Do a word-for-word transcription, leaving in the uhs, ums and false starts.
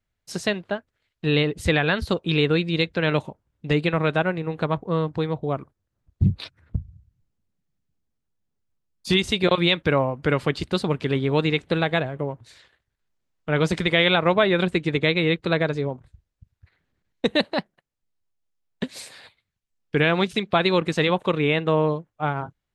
sesenta, le- se la lanzo y le doy directo en el ojo. De ahí que nos retaron y nunca más eh, pudimos jugarlo. Sí, sí quedó bien, pero, pero fue chistoso porque le llegó directo en la cara. Como, una cosa es que te caiga en la ropa y otra es que te caiga directo en la cara, así como. Pero era muy simpático porque salíamos corriendo.